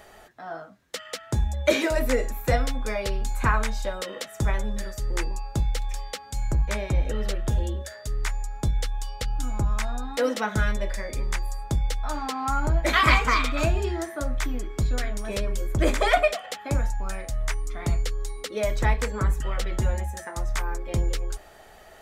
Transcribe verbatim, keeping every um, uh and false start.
Uh, it was a seventh grade talent show at Spradley Middle School, and it was with Cave. Aww. It was behind the curtains. Aww. I actually, Gabe was so cute. Short and Gabe was cute. Favorite sport? Track. Yeah, track is my sport. I've been doing it since I was five. Gang gang.